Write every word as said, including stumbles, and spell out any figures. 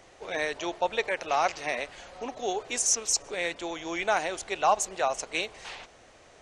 जो public at large हैं उनको इस जो योजना है उसके लाभ समझा सकें।